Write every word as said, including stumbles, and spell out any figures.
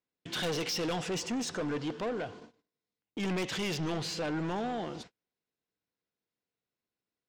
Très excellent Festus, comme le dit Paul. Il maîtrise non seulement